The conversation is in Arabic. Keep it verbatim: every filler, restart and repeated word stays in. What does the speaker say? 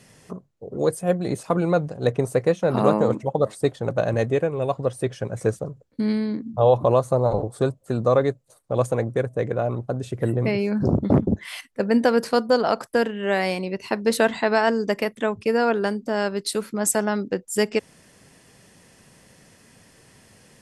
ويسحب لي يسحب لي الماده. لكن سكاشن أنا دلوقتي اه. مش بحضر سيكشن، بقى نادرا ان انا احضر سيكشن اساسا. مم. هو خلاص انا وصلت لدرجه، خلاص انا كبرت يا جدعان، محدش يكلمني. ايوه. طب انت بتفضل اكتر، يعني بتحب شرح بقى الدكاترة وكده، ولا انت بتشوف مثلا بتذاكر